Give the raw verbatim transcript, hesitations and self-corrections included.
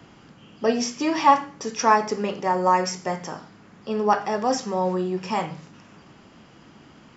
but you still have to try to make their lives better in whatever small way you can